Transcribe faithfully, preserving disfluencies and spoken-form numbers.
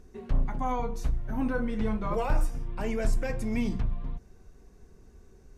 About a hundred million dollars. What? And you expect me